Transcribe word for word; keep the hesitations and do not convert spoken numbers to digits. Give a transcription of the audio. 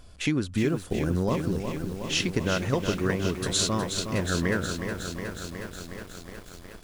She was beautiful and lovely. She could not help agreeing with Toussaint in her mirror.